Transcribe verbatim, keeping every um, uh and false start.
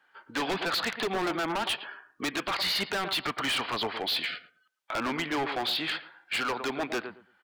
de refaire strictement le même match, mais de participer un petit peu plus sur phase offensive. À nos milieux offensifs, je leur demande d'être